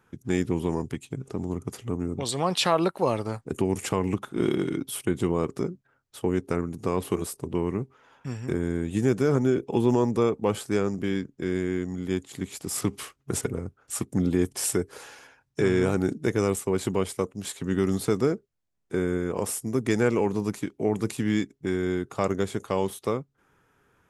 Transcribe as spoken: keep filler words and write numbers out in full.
Neydi o zaman peki? Tam olarak O hatırlamıyorum. zaman Çarlık vardı. E, doğru, Çarlık e, süreci vardı. Sovyetler Birliği daha sonrasında, doğru. Hı E, hı. Yine de hani o zaman da başlayan bir e, milliyetçilik, işte Sırp mesela, Sırp milliyetçisi, Hı e, hı. hani ne kadar savaşı başlatmış gibi görünse de e, aslında genel oradaki oradaki bir e, kargaşa, kaosta